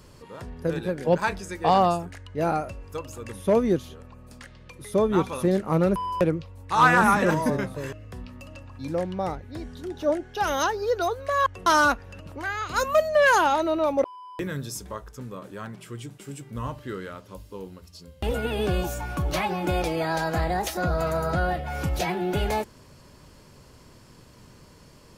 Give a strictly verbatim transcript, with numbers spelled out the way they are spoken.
Tabii öyle. Tabii. Hop. Herkese gelmek istedim. Ya. Sovyer. Sovyer senin ananı s**erim. Hayır hayır hayır. Elon Ma. Elon Ma. Amına ananı amına. En öncesi baktım da yani çocuk çocuk ne yapıyor ya tatlı olmak için. Kendi rüyalara sor kendime.